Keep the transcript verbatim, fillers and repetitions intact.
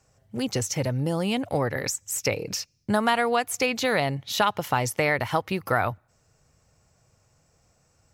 We just hit a million orders stage. No matter what stage you're in, Shopify's there to help you grow.